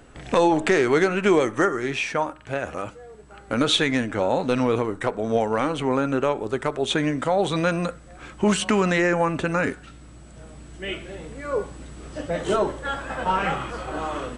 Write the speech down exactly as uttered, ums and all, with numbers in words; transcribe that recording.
Okay, we're going to do a very short patter and a singing call. Then we'll have a couple more rounds. We'll end it out with a couple singing calls. And then who's doing the A one tonight? Me. You. Thank you. Hi.